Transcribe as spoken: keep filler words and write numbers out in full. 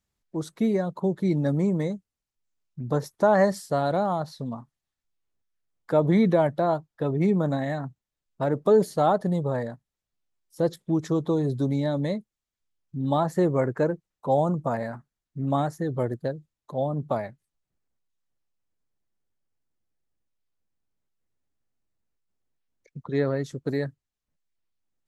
उसकी आंखों की नमी में बसता है सारा आसमां। कभी डांटा कभी मनाया, हर पल साथ निभाया। सच पूछो तो इस दुनिया में माँ से बढ़कर कौन पाया। माँ से बढ़कर कौन पाया। शुक्रिया भाई, शुक्रिया।